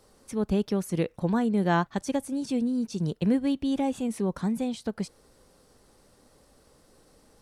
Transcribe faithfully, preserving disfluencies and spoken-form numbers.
を提供する狛犬がはちがつにじゅうににちに エムブイピー ライセンスを完全取得し